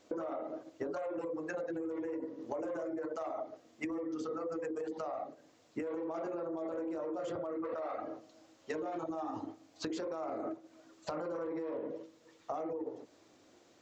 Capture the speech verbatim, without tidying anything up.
ಎಲ್ಲಾ ಮುಂದಿನ ದಿನಗಳಲ್ಲಿ ಒಳ್ಳೆಯದಾಗಲಿ ಅಂತ ಈ ಒಂದು ಸಂದರ್ಭದಲ್ಲಿ ಬಯಸ್ತಾ ಎರಡು ಮಾತುಗಳನ್ನು ಮಾತಾಡಕ್ಕೆ ಅವಕಾಶ ಮಾಡಿಕೊಟ್ಟ ಎಲ್ಲ ನನ್ನ ಶಿಕ್ಷಕ ತಂಡದವರಿಗೆ ಹಾಗೂ